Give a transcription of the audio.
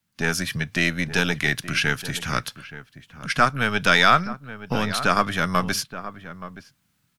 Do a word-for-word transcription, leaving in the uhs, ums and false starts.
der sich mit Devi Delegate beschäftigt hat. Starten wir mit Diane und da habe ich einmal bis